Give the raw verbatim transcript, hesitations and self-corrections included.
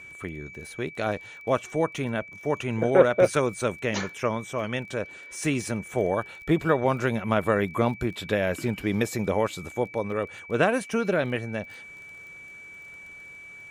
for you this week. I watched fourteen, fourteen more episodes of Game of Thrones, so I'm into season four. People are wondering, am I very grumpy today? I seem to be missing the horses, the football on the road. Well, that is true that I'm missing them.